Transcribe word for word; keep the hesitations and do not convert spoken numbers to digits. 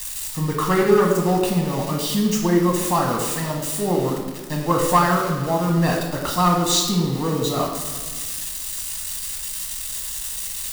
From the crater of the volcano, a huge wave of fire fanned forward, and where fire and water met, a cloud of steam rose up.